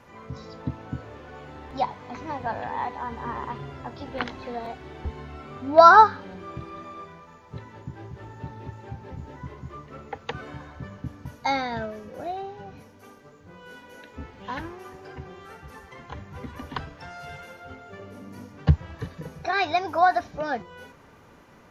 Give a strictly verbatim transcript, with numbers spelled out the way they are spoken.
Yeah, I think I got it right. And I, I'll keep going to the. What? Oh, where? Um. Guys, let me go at the front.